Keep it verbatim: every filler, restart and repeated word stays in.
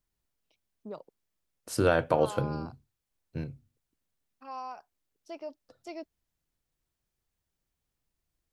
有。是来保存，它嗯，它这个这个